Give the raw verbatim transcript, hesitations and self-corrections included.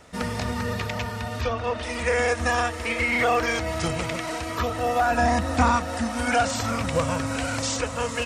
綺麗な夜と壊れたグラスは